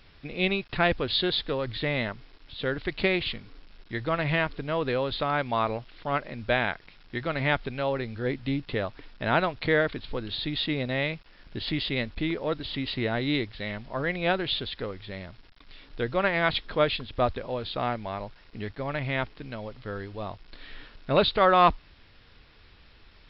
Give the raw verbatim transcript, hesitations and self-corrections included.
in any type of Cisco exam certification, you're going to have to know the O S I model front and back. You're going to have to know it in great detail. And I don't care if it's for the C C N A, the C C N P, or the C C I E exam, or any other Cisco exam. They're going to ask questions about the O S I model, and you're going to have to know it very well. Now let's start off